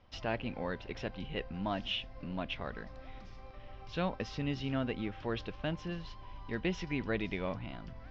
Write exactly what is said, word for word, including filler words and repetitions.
stacking orbs, except you hit much, much harder. So, as soon as you know that you've forced defensives, you're basically ready to go ham.